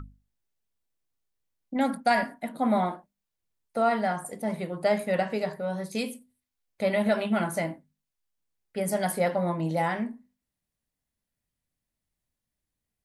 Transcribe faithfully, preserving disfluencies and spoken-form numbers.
No, total, es como todas las, estas dificultades geográficas que vos decís, que no es lo mismo, no sé, pienso en una ciudad como Milán.